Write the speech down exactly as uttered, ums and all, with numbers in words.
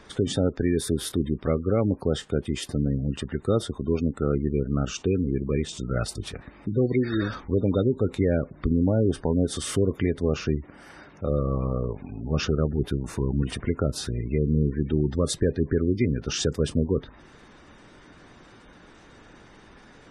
Начинает приветствовать в студии программы «Классика отечественной мультипликации» художника Юрия Нарштейна. Юрий Борисович, здравствуйте. Добрый день. В этом году, как я понимаю, исполняется сорок лет вашей, э, вашей работы в мультипликации. Я имею в виду двадцать пятый первый день, это шестьдесят восьмой год.